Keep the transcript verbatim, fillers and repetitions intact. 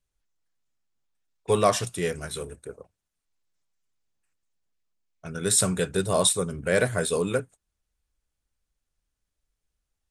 كل عشر ايام عايز اقول لك كده. انا لسه مجددها اصلا امبارح عايز اقول لك.